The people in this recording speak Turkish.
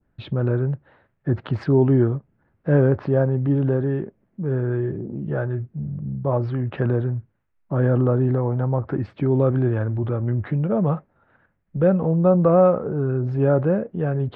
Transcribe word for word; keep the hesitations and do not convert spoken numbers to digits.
gelişmelerin etkisi oluyor. Evet, yani birileri e, yani bazı ülkelerin ayarlarıyla oynamak da istiyor olabilir. Yani bu da mümkündür ama ben ondan daha e, ziyade yani